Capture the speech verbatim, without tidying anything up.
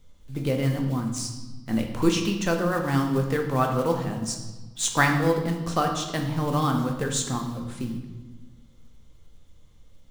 to get in at once, and they pushed each other around with their broad little heads, scrambled and clutched and held on with their strong little feet.